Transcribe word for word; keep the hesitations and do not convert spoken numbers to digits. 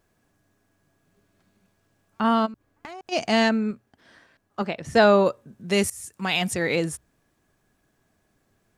Um, I am okay, so this my answer is